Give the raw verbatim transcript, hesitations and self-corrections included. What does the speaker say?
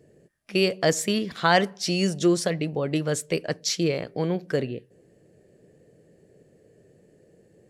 ਕਿ ਅਸੀਂ ਹਰ ਚੀਜ਼ ਜੋ ਸਾਡੀ ਬੋਡੀ ਵਾਸਤੇ ਅੱਛੀ ਹੈ ਉਹਨੂੰ ਕਰੀਏ।